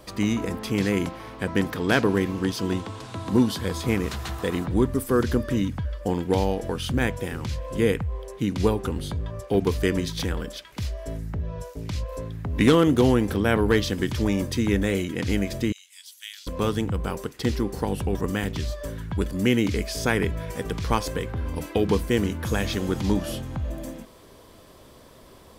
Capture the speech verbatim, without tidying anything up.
D and T N A have been collaborating recently, Moose has hinted that he would prefer to compete on Raw or SmackDown, yet he welcomes Obafemi's challenge. The ongoing collaboration between T N A and N X T has fans buzzing about potential crossover matches, with many excited at the prospect of Obafemi clashing with Moose.